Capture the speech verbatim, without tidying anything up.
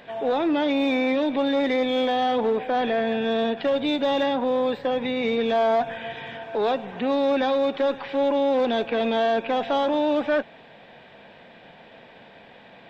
ومن يضلل الله فلن تجد له سبيلا ودوا لو تكفرون كما كفروا